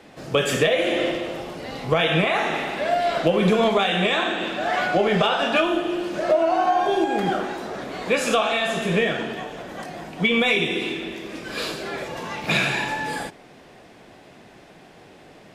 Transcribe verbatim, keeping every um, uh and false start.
But today, right now, what we doing right now, what we about to do, oh, this is our answer to them. We made it.